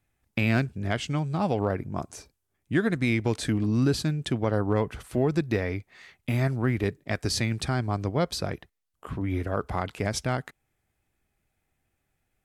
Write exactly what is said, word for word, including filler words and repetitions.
and National Novel Writing Month. You're going to be able to listen to what I wrote for the day and read it at the same time on the website, create art podcast dot com.